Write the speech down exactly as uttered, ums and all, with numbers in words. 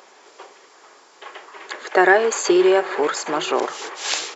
вторая серия форс мажор